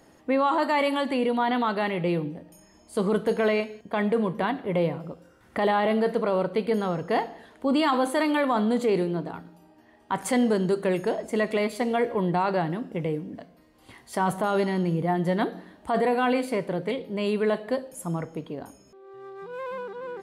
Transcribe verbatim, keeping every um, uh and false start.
വിവാഹകാര്യങ്ങൾ തീരുമാനമാകാനിടയുണ്ട്. സുഹൃത്തുക്കളെ കണ്ടുമുട്ടാൻ ഇടയാകും. കലാരംഗത്ത് പ്രവർത്തിക്കുന്നവർക്ക് പുതിയ അവസരങ്ങൾ വന്നു ചേരുന്നതാണ്. അച്ഛൻ ബന്ധുക്കൾക്ക് ചില ക്ലേശങ്ങൾ ഉണ്ടാകാനും ഇടയുണ്ട്. ശാസ്താവിന് നീരാഞ്ജനം, ഭദ്രകാളി ക്ഷേത്രത്തിൽ നെയ്വിളക്ക് സമർപ്പിക്കുക.